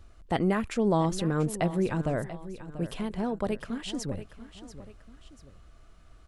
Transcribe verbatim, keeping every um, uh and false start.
That natural law that surmounts natural every law other. Every other. We can't help what it clashes with.